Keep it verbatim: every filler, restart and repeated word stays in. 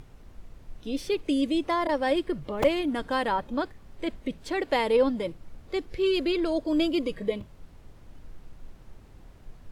किश टीवी धारावाहिक बड़े नकारात्मक ते पिच्छड़ पैरे होंदे न ते फ्ही बी लोक उ'नें गी दिखदे न।